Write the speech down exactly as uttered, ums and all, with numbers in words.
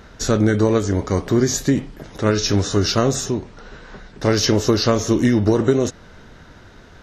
Sad ne dolazimo kao turisti, tražit ćemo svoju šansu, tražit ćemo svoju šansu i u borbenosti.